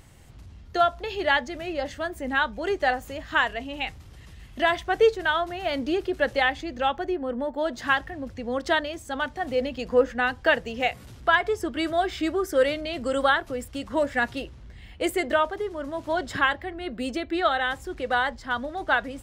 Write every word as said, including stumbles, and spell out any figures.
तो अपने ही राज्य में यशवंत सिन्हा बुरी तरह से हार रहे हैं। राष्ट्रपति चुनाव में एनडीए की प्रत्याशी द्रौपदी मुर्मू को झारखंड मुक्ति मोर्चा ने समर्थन देने की घोषणा कर दी है। पार्टी सुप्रीमो शिबू सोरेन ने गुरुवार को इसकी घोषणा की। इससे द्रौपदी मुर्मू को झारखंड में बीजेपी और आजसू के बाद झामुमो का भी